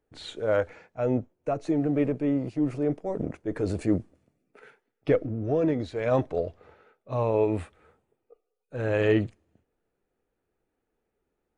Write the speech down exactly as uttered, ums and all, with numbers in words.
Uh, and that seemed to me to be hugely important, because if you get one example of a